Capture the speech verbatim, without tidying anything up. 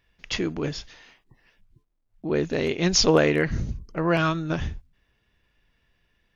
tube with with a insulator around the